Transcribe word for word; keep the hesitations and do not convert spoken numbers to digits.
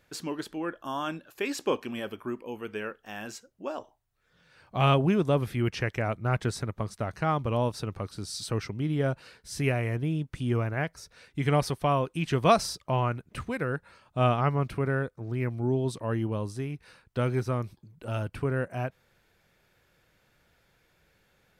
the Smorgasbord on Facebook, and we have a group over there as well. Uh, we would love if you would check out not just Cinepunx dot com, but all of Cinepunx's social media, C I N E P U N X. You can also follow each of us on Twitter. Uh, I'm on Twitter, Liam Rules, R U L Z. Doug is on uh, Twitter at